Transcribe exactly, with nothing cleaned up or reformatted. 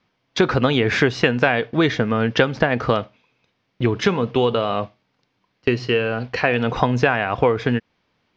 这可能也是现在为什么 Jamstack 有这么多的这些开源的框架呀，或者甚至